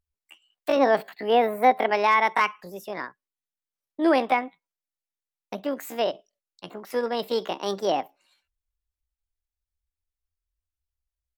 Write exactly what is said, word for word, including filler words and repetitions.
treinadores portugueses a trabalhar ataque posicional. No entanto, aquilo que se vê, aquilo que se vê do Benfica em Kiev,